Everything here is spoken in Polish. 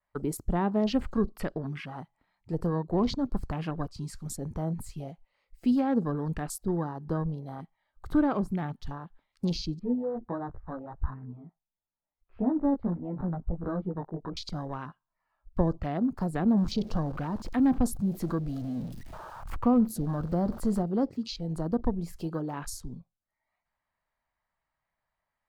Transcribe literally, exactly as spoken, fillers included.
sobie sprawę, że wkrótce umrze. Dlatego głośno powtarzał łacińską sentencję Fiat voluntas tua, Domine, która oznacza niech się dzieje wola Twoja, Panie. Księdza ciągnięto na powrozie wokół kościoła. Potem kazano mu się czołgać, a napastnicy go bili. W końcu mordercy zawlekli księdza do pobliskiego lasu.